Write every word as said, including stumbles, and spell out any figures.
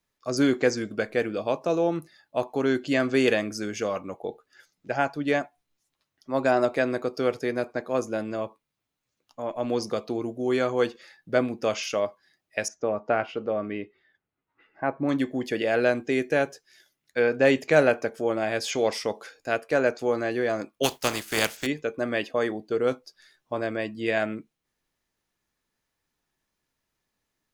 az ő kezükbe kerül a hatalom, akkor ők ilyen vérengző zsarnokok. De hát ugye magának ennek a történetnek az lenne a, a, a mozgatórugója, hogy bemutassa ezt a társadalmi, hát mondjuk úgy, hogy ellentétet, de itt kellettek volna ehhez sorsok, tehát kellett volna egy olyan ottani férfi, tehát nem egy hajótörött, hanem egy ilyen